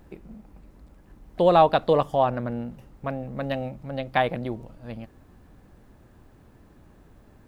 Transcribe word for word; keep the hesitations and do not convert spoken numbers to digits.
ตัวเรากับตัวละครมันมันมันยังมันยังไกลกันอยู่อะไรเงี้ย